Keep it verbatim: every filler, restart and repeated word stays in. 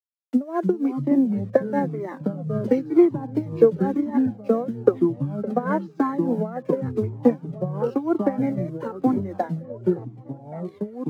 ᱱᱚᱣᱟ ᱫᱚ ᱢᱤᱫᱴᱮᱱ ᱵᱤᱨᱫᱟᱹᱜᱟᱲ ᱨᱮᱭᱟᱜ ᱵᱤᱡᱽᱞᱤ ᱵᱟᱹᱛᱤ ᱡᱚᱜᱟᱲ ᱨᱮᱭᱟᱜ ᱡᱚᱥ ᱫᱚ ᱵᱟᱨ ᱥᱟᱭ ᱳᱣᱟᱴ ᱨᱮᱭᱟᱜ ᱢᱤᱫᱴᱮᱱ ᱥᱳᱞᱟᱨ ᱯᱮᱱᱮᱞ ᱮ ᱛᱷᱟᱯᱚᱱ ᱞᱮᱫᱟ।